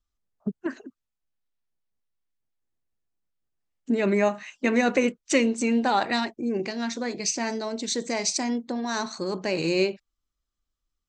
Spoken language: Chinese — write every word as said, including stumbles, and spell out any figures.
你有没有有没有被震惊到？让你刚刚说到一个山东，就是在山东啊、河北